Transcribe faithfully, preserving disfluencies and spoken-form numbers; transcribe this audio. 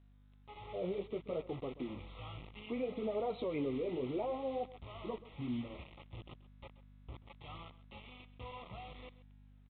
Esto es para compartir. Cuídense, un abrazo y nos vemos la próxima.